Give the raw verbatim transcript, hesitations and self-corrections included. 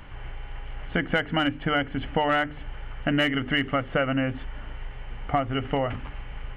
six x minus two x is four x, and negative three plus seven is positive four.